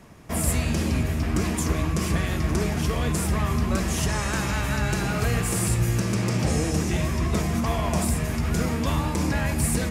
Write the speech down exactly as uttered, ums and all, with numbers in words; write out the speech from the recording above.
See, we drink and rejoice from the chalice, holding the course through long nights.